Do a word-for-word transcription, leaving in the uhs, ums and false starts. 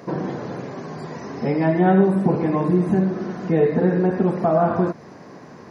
Engañados porque nos dicen que de tres metros para abajo es